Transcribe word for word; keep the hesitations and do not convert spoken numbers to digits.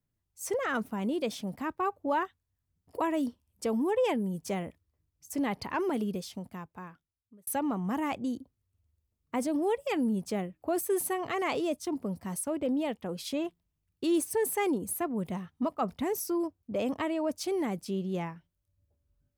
Suna amfani da shinkafa kuwa? Ƙwarai, jamhuriyar Nijar suna ta'ammali da shinkafa, musamman maraɗi. A jamhuriyar Nijar ko sun san ana iya cin funkaso da miyar taushe? I sun sani saboda maƙwabtansu da 'yan arewacin Najeriya.